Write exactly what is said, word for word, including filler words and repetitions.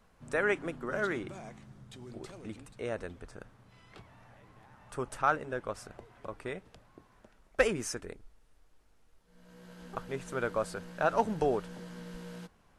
Derek McGrary. Wo liegt er denn bitte? Total in der Gosse. Okay. Babysitting. Ach, nichts mit der Gosse. Er hat auch ein Boot.